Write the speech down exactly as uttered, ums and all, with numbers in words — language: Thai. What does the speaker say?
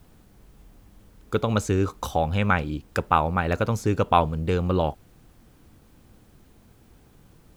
ก็ต้องมาซื้อของให้ใหม่อีกกระเป๋าใหม่แล้วก็ต้องซื้อกระเป๋าเหมือนเดิมมาหลอก